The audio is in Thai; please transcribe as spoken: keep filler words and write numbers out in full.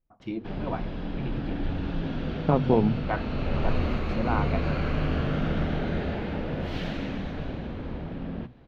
ชีสไม่ไหวไม่มีที่เก็บครับผมกันกันเวลากัน